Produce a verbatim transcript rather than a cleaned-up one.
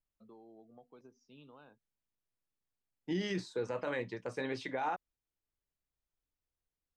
ou alguma coisa assim, não é? Isso, exatamente. Ele está sendo investigado.